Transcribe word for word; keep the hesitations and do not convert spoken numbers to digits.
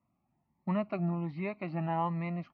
Una tecnologia que generalment és